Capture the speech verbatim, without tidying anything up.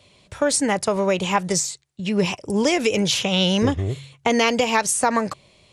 person that's overweight have this, you live in shame, mm-hmm. and then to have someone